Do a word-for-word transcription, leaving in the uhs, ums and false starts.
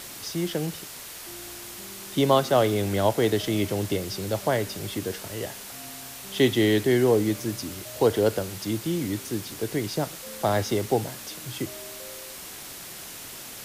牺牲品。皮毛效应描绘的是一种典型的坏情绪的传染，是指对弱于自己或者等级低于自己的对象发泄不满情绪。